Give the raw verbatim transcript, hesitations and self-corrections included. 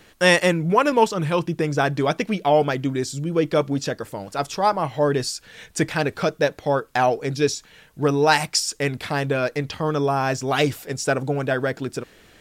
And, and one of the most unhealthy things I do, I think we all might do this, is we wake up, we check our phones. I've tried my hardest to kind of cut that part out and just relax and kind of internalize life instead of going directly to the